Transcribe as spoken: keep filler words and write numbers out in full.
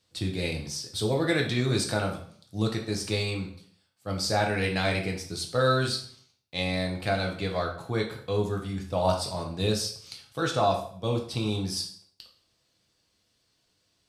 two games. So what we're going to do is kind of look at this game from Saturday night against the Spurs and kind of give our quick overview thoughts on this. First off, both teams